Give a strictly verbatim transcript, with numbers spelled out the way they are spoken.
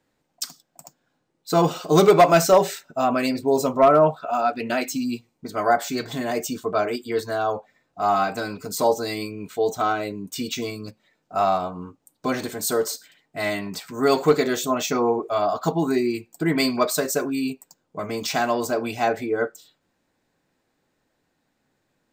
So a little bit about myself. Uh, my name is Will Zambrano. Uh, I've been in I T, because my rap sheet, I've been in I T for about eight years now. Uh, I've done consulting, full-time, teaching, um, a bunch of different certs. And real quick, I just want to show uh, a couple of the three main websites that we, or main channels that we have here.